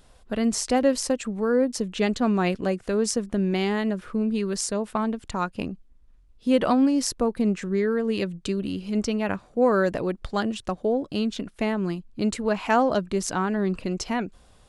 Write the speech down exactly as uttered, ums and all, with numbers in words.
But instead of such words of gentle might like those of the man of whom he was so fond of talking, he had only spoken drearily of duty, hinting at a horror that would plunge the whole ancient family into a hell of dishonor and contempt.